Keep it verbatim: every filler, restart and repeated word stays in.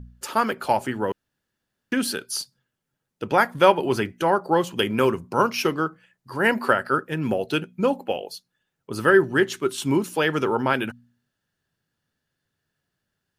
Atomic Coffee Roast, Massachusetts. The Black Velvet was a dark roast with a note of burnt sugar, graham cracker, and malted milk balls. It was a very rich but smooth flavor that reminded